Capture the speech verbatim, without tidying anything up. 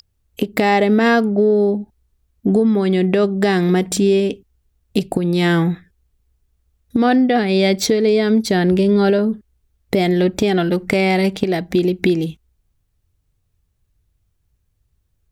I kare ma gumwonyo dog gang matye i kunyango. Mon dongo i acholi yam con gingolo pen lutino lukere ki lapilipili.